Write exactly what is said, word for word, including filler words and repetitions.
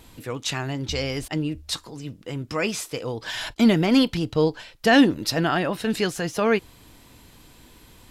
your challenges and you took all, you embraced it all. You know, many people don't, and I often feel so sorry.